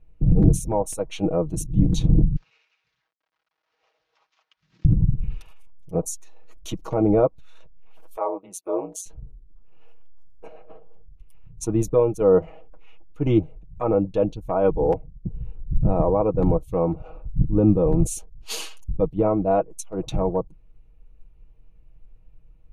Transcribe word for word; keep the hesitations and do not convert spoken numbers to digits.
in this small section of this butte. Let's keep climbing up, follow these bones. So these bones are pretty unidentifiable. Uh, a lot of them are from limb bones, but beyond that, it's hard to tell what